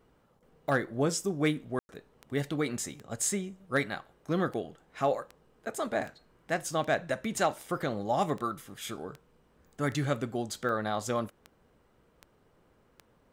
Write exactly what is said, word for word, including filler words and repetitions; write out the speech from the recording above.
Alright, was the wait worth it? We have to wait and see. Let's see right now. Glimmer Gold. How are... That's not bad. That's not bad. That beats out frickin' Lava Bird for sure. Though I do have the Gold Sparrow now, so...